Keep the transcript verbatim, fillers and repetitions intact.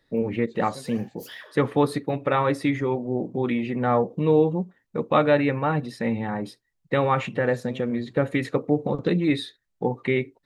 um G T A cinco. Se eu fosse comprar esse jogo original novo, eu pagaria mais de cem reais. Então, eu acho interessante a música física por conta disso, porque